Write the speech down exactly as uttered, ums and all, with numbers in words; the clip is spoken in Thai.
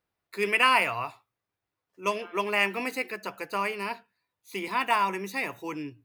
คืนไม่ได้เหรอ? โรง โรงแรมก็ไม่ใช่กระจอกกระจ๊อยนะ สี่ห้า ดาวเลยไม่ใช่เหรอคุณ?